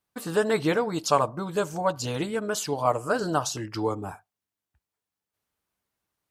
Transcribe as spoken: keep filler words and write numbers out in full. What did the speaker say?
Tafsut d anagraw yettrebbi udabu azzayri ama s uɣerbaz neɣ s leǧwameɛ.